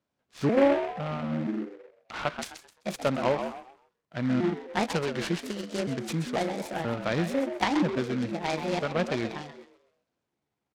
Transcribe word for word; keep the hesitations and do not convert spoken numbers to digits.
So äh, hat es dann auch eine weitere Geschichte gegeben, beziehungsweise Weise deine persönliche Reise dann weitergegangen.